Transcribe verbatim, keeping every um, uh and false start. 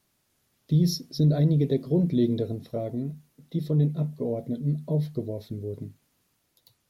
Dies sind einige der grundlegenderen Fragen, die von den Abgeordneten aufgeworfen wurden.